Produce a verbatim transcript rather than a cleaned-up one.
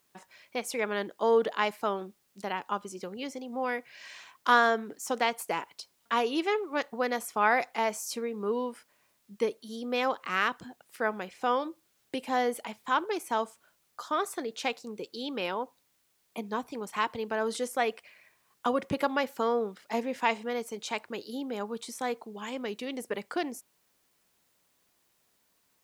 Instagram on an old iPhone that I obviously don't use anymore. Um, so that's that. I even re- went as far as to remove the email app from my phone because I found myself constantly checking the email and nothing was happening. But I was just like, I would pick up my phone every five minutes and check my email, which is like, why am I doing this? But I couldn't.